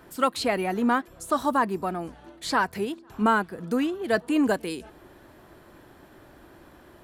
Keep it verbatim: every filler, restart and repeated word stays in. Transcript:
सुरक्षा र्यालीमा सहभागी बनौं। साथै माघ दुई र तीन गते